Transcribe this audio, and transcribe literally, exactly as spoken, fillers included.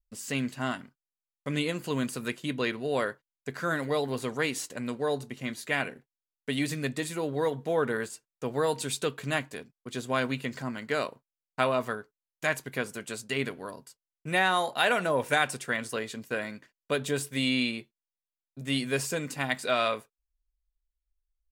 the same time. From the influence of the Keyblade War, the current world was erased and the worlds became scattered. But using the digital world borders, the worlds are still connected, which is why we can come and go. However, that's because they're just data worlds. Now, I don't know if that's a translation thing, but just the the the syntax of